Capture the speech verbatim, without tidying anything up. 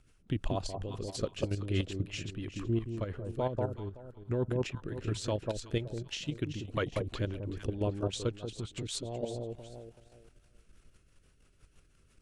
be possible that such an engagement should be approved by her father, nor could she bring herself to think that she could be quite contented with a lover such as Mister Saul.